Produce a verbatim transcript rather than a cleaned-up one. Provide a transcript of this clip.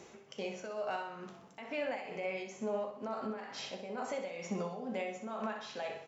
Okay, so um I feel like there is no not much okay not say there is no there is not much like